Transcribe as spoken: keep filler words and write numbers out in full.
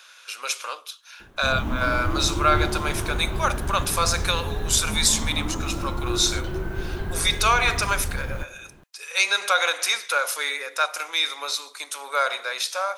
Mas pronto, uh, uh, mas o Braga também ficando em quarto, pronto, faz aquele, os serviços mínimos que eles procuram sempre. O Vitória também fica, uh, ainda não está garantido, está, foi, está tremido, mas o quinto lugar ainda aí está.